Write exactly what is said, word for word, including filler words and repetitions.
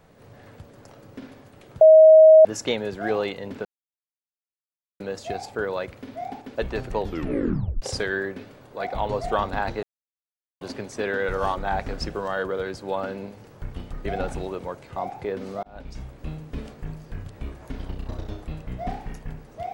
This game is really infamous just for like a difficult, absurd, like almost ROM hack it. Just consider it a ROM hack of Super Mario Brothers one, even though it's a little bit more complicated than that.